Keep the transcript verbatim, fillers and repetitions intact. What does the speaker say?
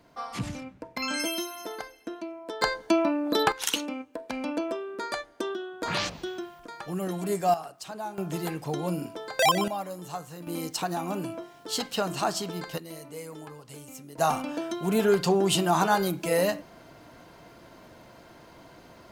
오늘 우리가 찬양 드릴 곡은 목마른 사슴이 찬양은 시편 사십이 편의 내용으로 되어 있습니다. 우리를 도우시는 하나님께